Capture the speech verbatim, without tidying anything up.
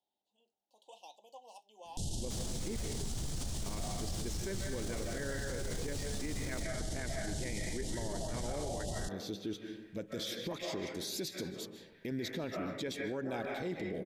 ถ้าโทรหาก็ไม่ต้องรับดีวะ But for people, uh, the, the sense was that America just didn't have the capacity to gain writ large, not all white brothers and sisters, but the structures, the systems in this country just were not capable